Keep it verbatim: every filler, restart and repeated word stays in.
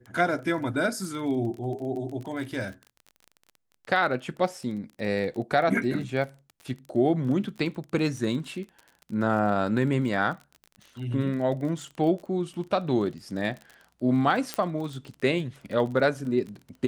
karatê é uma dessas ou, ou, ou, ou como é que é? Cara, tipo assim, é, o karatê ele já ficou muito tempo presente na, no M M A Uhum. com alguns poucos lutadores, né? O mais famoso que tem é o brasileiro.